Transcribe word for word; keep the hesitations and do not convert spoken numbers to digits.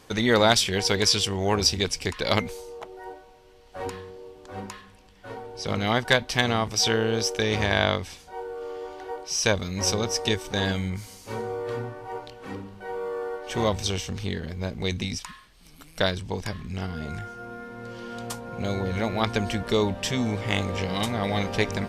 for the year last year, so I guess his reward is he gets kicked out. So now I've got ten officers, they have seven, so let's give them two officers from here, and that way these guys both have nine. No way, I don't want them to go to Hangzhou, I want to take them